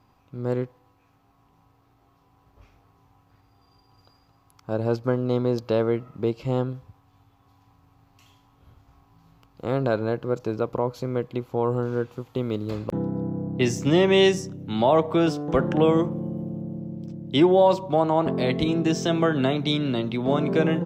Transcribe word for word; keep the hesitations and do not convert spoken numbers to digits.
Married. Her husband name is David Beckham. And her net worth is approximately four hundred fifty million dollars. His name is Marcus Butler. He was born on eighteenth December nineteen ninety-one. Current